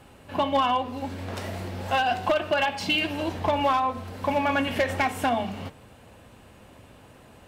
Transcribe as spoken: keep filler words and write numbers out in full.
como algo uh, corporativo, como, algo, como uma manifestação